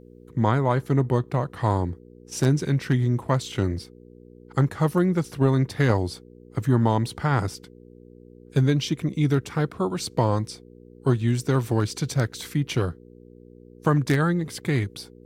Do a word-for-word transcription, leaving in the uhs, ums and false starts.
my life in a book dot com sends intriguing questions, uncovering the thrilling tales of your mom's past, and then she can either type her response or use their voice-to-text feature. From daring escapes